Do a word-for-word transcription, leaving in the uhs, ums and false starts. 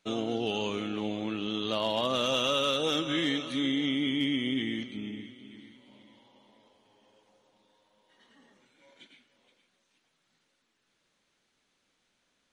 أول العابدين.